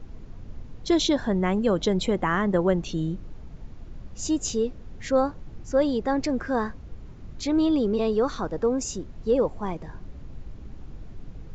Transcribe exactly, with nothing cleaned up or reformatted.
这是很难有正确答案的问题。西奇说，所以当政客啊，殖民里面有好的东西，也有坏的。